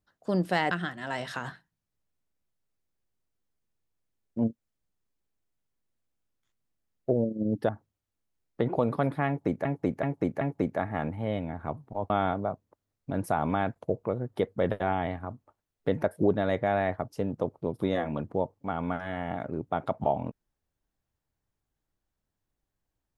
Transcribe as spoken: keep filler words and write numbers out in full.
คุณแฟร์อาหารอะไรคะอืมคงจะเป็นคนค่อนข้างติดตั้งติดตั้งติดตั้งติดอาหารแห้งอะครับเพราะว่าแบบมันสามารถพกแล้วก็เก็บไปได้ครับเป็นตระกูลอะไรก็ได้ครับเช่นตกตัวตัวอย่างเหมือนพวกมาม่าหรือปลากระป๋อง